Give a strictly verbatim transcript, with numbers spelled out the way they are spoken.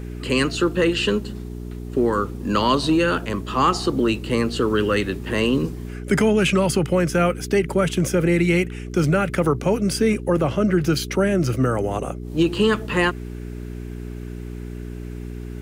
cancer patient for nausea and possibly cancer-related pain. The coalition also points out State Question seven eighty-eight does not cover potency or the hundreds of strands of marijuana. You can't pass